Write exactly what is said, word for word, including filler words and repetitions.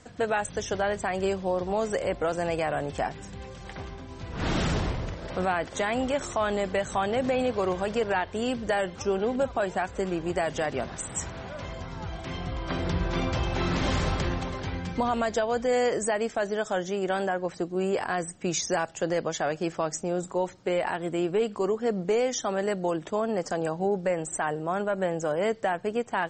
به بسته شدن تنگه هرمز ابراز نگرانی کرد. و جنگ خانه به خانه بین گروه‌های رقیب در جنوب پایتخت لیبی در جریان است. محمد جواد ظریف وزیر خارجه ایران در گفتگویی از پیش ضبط شده با شبکه فاکس نیوز گفت به عقیده وی گروه ب شامل بولتون، نتانیاهو، بن سلمان و بن زاید در پی